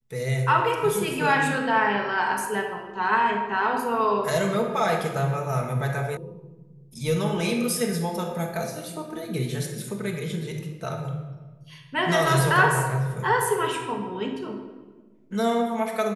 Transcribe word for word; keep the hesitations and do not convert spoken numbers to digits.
Pé, Alguém a gente conseguiu foi. ajudar ela a se levantar e tal? Ou... Era o meu pai que tava lá. Meu pai tava. E eu não lembro se eles voltaram pra casa ou se eles foram pra igreja. Acho que eles foram pra igreja do jeito que tava. Meu Deus, Não, eles ela, voltaram pra ela, casa, foi. ela se machucou muito? Não, foi machucado